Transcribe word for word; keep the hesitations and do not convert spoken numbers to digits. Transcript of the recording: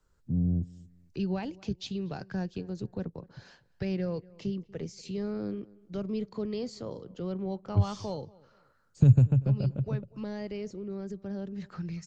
Mm, Igual, qué chimba, cada quien con su cuerpo. Pero qué impresión dormir con eso. Yo duermo boca abajo. Como hijo de madres uno hace para dormir con eso.